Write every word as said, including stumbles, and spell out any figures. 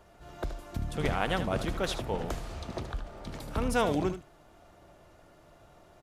저게 안양 맞을까 싶어. 항상 오른